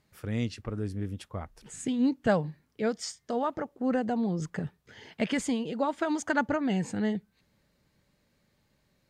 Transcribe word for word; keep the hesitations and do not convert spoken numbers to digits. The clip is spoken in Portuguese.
frente para dois mil e vinte e quatro? Sim, então, eu estou à procura da música. É que assim, igual foi a música da Promessa, né?